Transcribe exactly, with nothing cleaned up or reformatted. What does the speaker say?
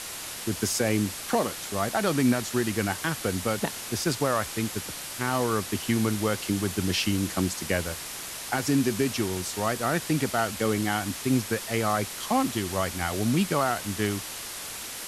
with the same product, right? I don't think that's really going to happen, but no. This is where I think that the power of the human working with the machine comes together. As individuals, right, I think about going out and things that A I can't do right now. When we go out and do